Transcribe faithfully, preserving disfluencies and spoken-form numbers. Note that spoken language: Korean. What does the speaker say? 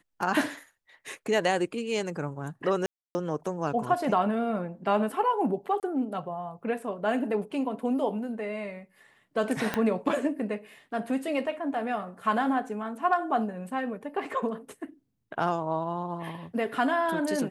아, 그냥 내가 느끼기에는 그런 거야. 너는, 너는 어떤 거 할 어, 것 사실 같아? 나는, 나는 사랑을 못 받았나 봐. 그래서 나는 근데 웃긴 건 돈도 없는데, 나도 지금 돈이 없거든. 근데 난 둘 중에 택한다면, 가난하지만 사랑받는 삶을 택할 것 같아. 아, 어, 근데 좋지, 가난은